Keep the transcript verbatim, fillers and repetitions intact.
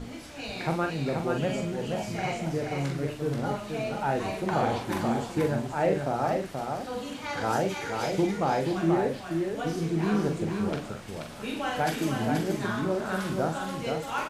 kann man im Labor messen, messen wir, wenn man möchte. Ne? Also zum Beispiel, hier das Alpha reicht zum Beispiel die Insulinrezeptoren. Zeigt die Insulinrezeptoren an, dass das